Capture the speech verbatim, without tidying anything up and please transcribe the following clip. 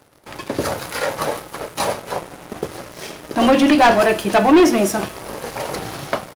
Então, vou desligar agora aqui, tá bom, minhas bênçãos?